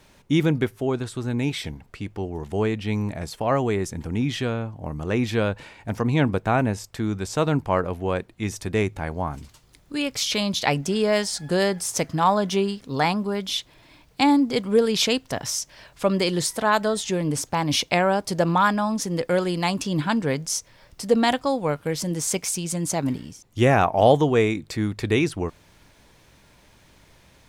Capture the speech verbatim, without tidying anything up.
Even before this was a nation, people were voyaging as far away as Indonesia or Malaysia, and from here in Batanes to the southern part of what is today Taiwan. We exchanged ideas, goods, technology, language, and it really shaped us. From the Ilustrados during the Spanish era to the Manongs in the early nineteen hundreds to the medical workers in the sixties and seventies. Yeah, all the way to today's work.